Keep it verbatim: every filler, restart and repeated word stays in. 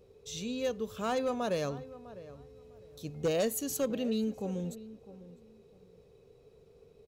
Dia do raio amarelo, que desce sobre mim como um